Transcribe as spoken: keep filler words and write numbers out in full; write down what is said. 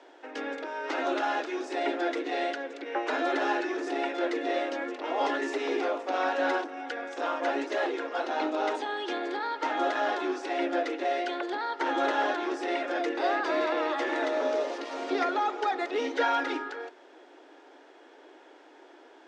I go love you same every day. I go love you same every day. I want to see your father. Somebody tell you my lover. I go love you same every day. I go love you same every day. Your love when the D J me.